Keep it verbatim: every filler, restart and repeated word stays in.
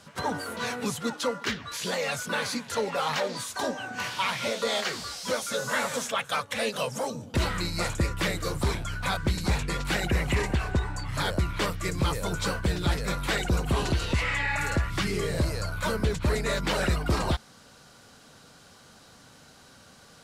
Poof, was with your peeps last night. She told the whole scoop. I had that bouncing around just like a kangaroo. Put me at the kangaroo. I be at the kangaroo. I be bucking my phone, jumping like a kangaroo. Yeah, come and bring that money through.